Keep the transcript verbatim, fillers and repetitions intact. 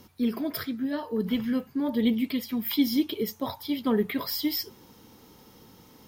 Il contribua au développement de l'éducation physique et sportive dans le cursus.